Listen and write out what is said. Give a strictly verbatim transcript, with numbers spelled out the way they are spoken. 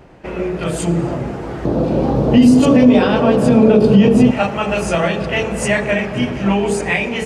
Bis zu dem Jahr neunzehnhundertvierzig hat man das Röntgen sehr kritiklos eingesetzt.